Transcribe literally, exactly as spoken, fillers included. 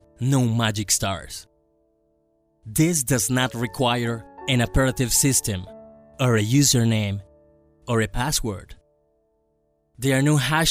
no magic stars. This does not require an operative system, or a username, or a password. There are no hash